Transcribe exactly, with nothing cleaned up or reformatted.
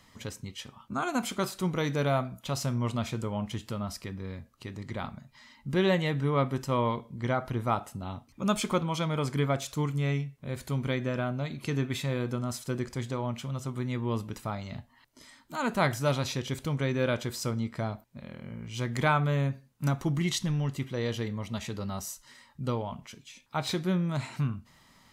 uczestniczyła. No ale na przykład w Tomb Raidera czasem można się dołączyć do nas, kiedy, kiedy gramy. Byle nie byłaby to gra prywatna. Bo na przykład możemy rozgrywać turniej w Tomb Raidera, no i kiedy by się do nas wtedy ktoś dołączył, no to by nie było zbyt fajnie. No ale tak, zdarza się czy w Tomb Raidera, czy w Sonika, że gramy na publicznym multiplayerze i można się do nas dołączyć. A czy bym... Hmm,